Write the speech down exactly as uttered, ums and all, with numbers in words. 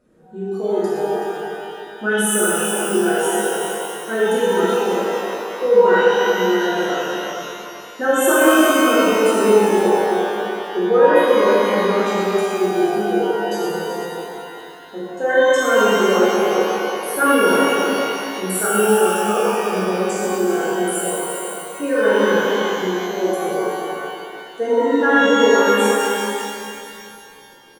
You called her. My son, you I said. I did not call. Go back and lie down. Now Samuel did not go to Gilgal. The word of the Lord had not yet been revealed to him. The third time the Lord called, Samuel. And Samuel got up and went to Eli and said, Here I am, and he called him. Then Eli realized